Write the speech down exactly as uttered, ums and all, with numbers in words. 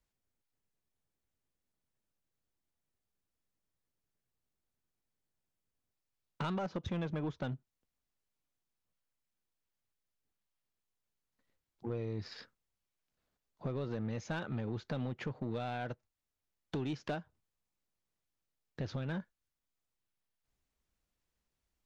Ambas opciones me gustan. Pues juegos de mesa, me gusta mucho jugar Turista. ¿Te suena?